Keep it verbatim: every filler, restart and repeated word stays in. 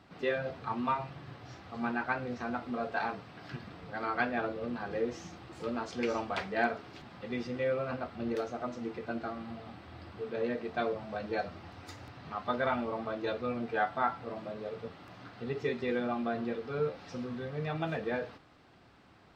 kecil, amang, kemanakan yang sanak merataan. Kenalkan ya ulun Halis, ulun asli orang Banjar. Jadi di sini ulun hendak menjelaskan sedikit tentang budaya kita orang Banjar. Apa gerang orang Banjar tuh, kayak apa orang Banjar tuh? Jadi ciri-ciri orang Banjar tuh sebetulnya nyaman aja.